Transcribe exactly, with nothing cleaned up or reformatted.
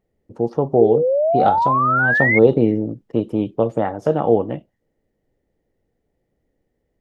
phố phố phố ấy. Thì ở trong trong Huế thì thì thì có vẻ rất là ổn đấy.